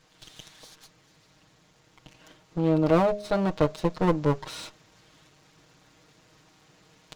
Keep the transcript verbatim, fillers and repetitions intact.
Мне нравится мотоцикл бокс.